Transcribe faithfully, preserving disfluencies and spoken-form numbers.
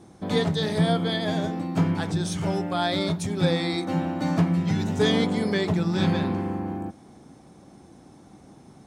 Get to heaven, I just hope I ain't too late. You think you make a living